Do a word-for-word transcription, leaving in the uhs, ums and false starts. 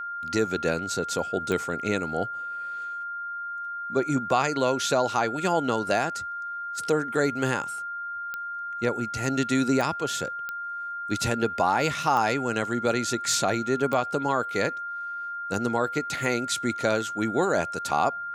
dividends. That's a whole different animal. But you buy low, sell high. We all know that. It's third grade math. Yet we tend to do the opposite. We tend to buy high when everybody's excited about the market. Then the market tanks because we were at the top.